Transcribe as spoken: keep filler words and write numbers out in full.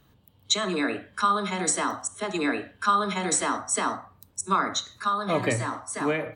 January, column header cell. February, column header cell. Cell. March, column header okay. cell. Cell. Where